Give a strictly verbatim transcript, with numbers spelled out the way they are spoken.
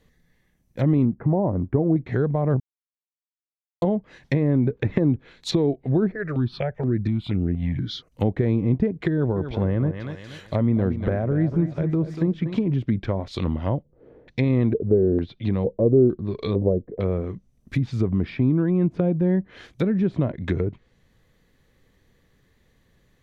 I mean, come on, don't we care about our Oh, and and so we're here to recycle, reduce, and reuse, okay, and take care of our planet. I mean, there's batteries inside those things. You can't just be tossing them out. And there's, you know, other uh, like uh, pieces of machinery inside there that are just not good.